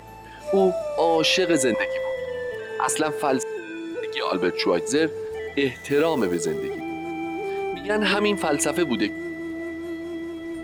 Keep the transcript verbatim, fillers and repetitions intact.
او عاشق زندگی بود. اصلا فلسفه آلبرت شوایتزر احترام به زندگی بود. میگن همین فلسفه بوده